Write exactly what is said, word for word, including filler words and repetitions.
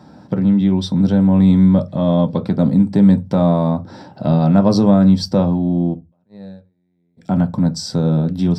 V prvním dílu samozřejmě malým, a pak je tam intimita, navazování vztahů a nakonec díl